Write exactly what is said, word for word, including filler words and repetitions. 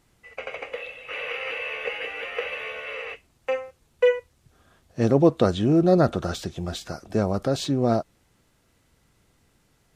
ロボットはじゅうななと出してきました。では私は